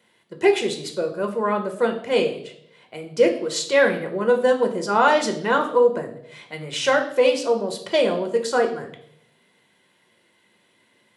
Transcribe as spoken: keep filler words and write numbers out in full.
The pictures he spoke of were on the front page, and Dick was staring at one of them with his eyes and mouth open, and his sharp face almost pale with excitement.